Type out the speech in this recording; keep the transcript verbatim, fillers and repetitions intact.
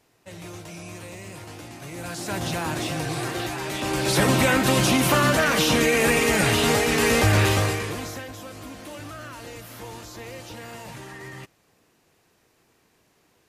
Se un pianto ci fa nascere un senso a tutto il male, forse c'è.